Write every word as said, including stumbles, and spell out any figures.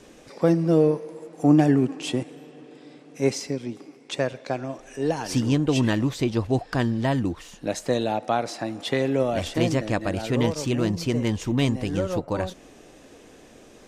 Cuando una luce, essi ricercano la Siguiendo luce. una luz, ellos buscan la luz. La, stella apparsa in cielo, la estrella que apareció en el cielo enciende en su mente y en su corazón.